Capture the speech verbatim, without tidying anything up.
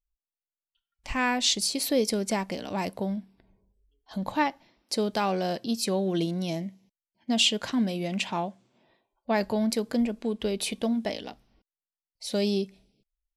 她十七岁就嫁给了外公，很快就到了一九五零年，那是抗美援朝，外公就跟着部队去东北了，所以